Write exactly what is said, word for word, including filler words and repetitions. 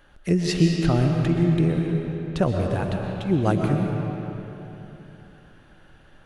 Is he kind to you, dear? Tell me that. Do you like him?